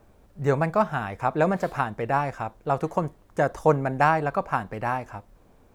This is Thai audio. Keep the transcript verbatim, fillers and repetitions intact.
เดี๋ยวมันก็หายครับแล้วมันจะผ่านไปได้ครับเราทุกคนจะทนมันได้แล้วก็ผ่านไปได้ครับ